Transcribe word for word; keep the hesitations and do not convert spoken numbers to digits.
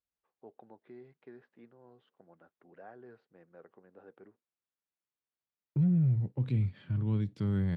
O como qué, qué destinos como naturales me, me recomiendas de Perú. Mm, ok, algo dito de